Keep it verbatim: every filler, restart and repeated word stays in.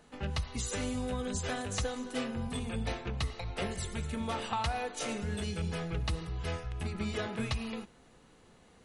You say you wanna start something new, and it's breaking my heart you leave. Baby, I'm breathing.